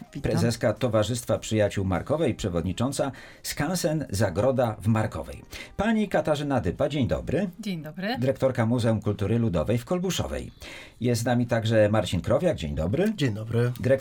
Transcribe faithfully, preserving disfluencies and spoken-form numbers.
Witam. Prezeska Towarzystwa Przyjaciół Markowej, przewodnicząca Skansen Zagroda w Markowej. Pani Katarzyna Dypa, dzień dobry. Dzień dobry. Dyrektorka Muzeum Kultury Ludowej w Kolbuszowej. Jest z nami także Marcin Krowiak, dzień dobry. Dzień dobry. Dyrektor